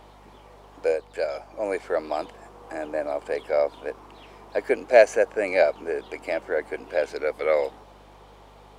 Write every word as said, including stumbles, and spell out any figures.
but uh, only for a month, and then I'll take off. But I couldn't pass that thing up. The, the camper, I couldn't pass it up at all.